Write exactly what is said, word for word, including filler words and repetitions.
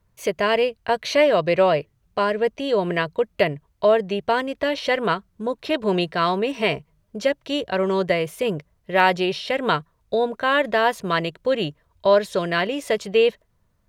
सितारे अक्षय ओबेरॉय, पार्वती ओमनाकुट्टन और दीपानिता शर्मा मुख्य भूमिकाओं में हैं, जबकि अरुणोदय सिंह, राजेश शर्मा, ओमकार दास मानिकपुरी और सोनाली सचदेव